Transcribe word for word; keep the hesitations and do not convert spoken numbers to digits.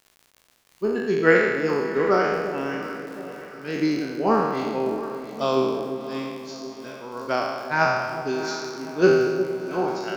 Wouldn't it be great to be able to go back in time and maybe even warn people of things that are about to happen because we live it, we know it's happening.